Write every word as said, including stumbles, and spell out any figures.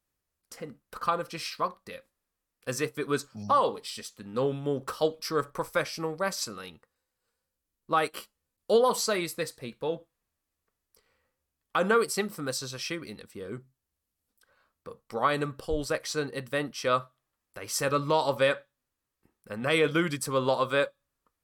ten- kind of just shrugged it. As if it was, mm. oh, it's just the normal culture of professional wrestling. Like, all I'll say is this, people. I know it's infamous as a shoot interview, but Brian and Paul's Excellent Adventure, they said a lot of it, and they alluded to a lot of it,